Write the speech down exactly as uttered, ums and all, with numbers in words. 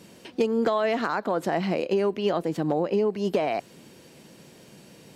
應該下一個就係 A O B， 我哋就冇 A O B 嘅。